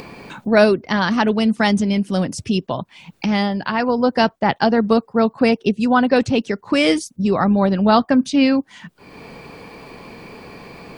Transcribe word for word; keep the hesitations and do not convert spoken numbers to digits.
wrote uh, How to Win Friends and Influence People. And I will look up that other book real quick. If you want to go take your quiz, you are more than welcome to.